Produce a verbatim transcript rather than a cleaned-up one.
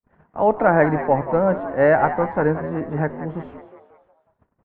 A outra regra importante é a transferência de, de recursos